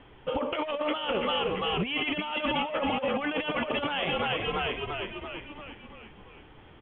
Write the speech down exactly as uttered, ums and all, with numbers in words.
పుట్టబోతున్నారు. వీధికి నాలుగు గుళ్ళు కనపడుతున్నాయి.